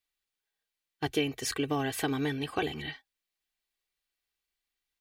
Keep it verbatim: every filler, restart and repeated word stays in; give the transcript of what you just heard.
Att jag inte skulle vara samma människa längre.